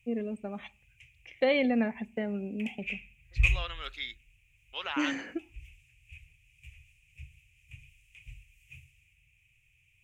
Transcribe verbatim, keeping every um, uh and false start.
خير لو سمحت، كفاية اللي أنا حاساه من ناحيته. حسبي الله ونعم الوكيل، بقولها عنه.